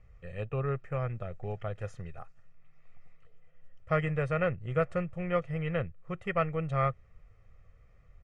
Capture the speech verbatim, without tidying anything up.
애도를 표한다고 밝혔습니다. 파긴 대사는 이 같은 폭력 행위는 후티 반군 장악